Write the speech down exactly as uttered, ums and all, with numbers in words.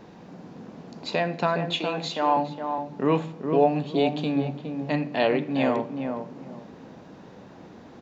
Sam Tan Ching Seong, Ruth Wong Hie King, and Eric Neo.